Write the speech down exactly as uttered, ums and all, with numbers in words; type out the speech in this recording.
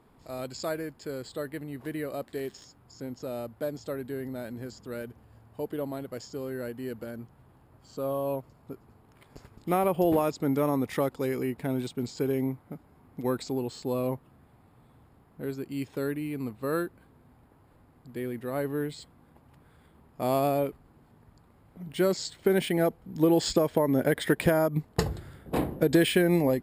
Uh, decided to start giving you video updates since uh, Ben started doing that in his thread. Hope you don't mind if I steal your idea, Ben. So, not a whole lot's been done on the truck lately, kind of just been sitting, works a little slow. There's the E thirty and the Vert, daily drivers. Uh, just finishing up little stuff on the extra cab edition, like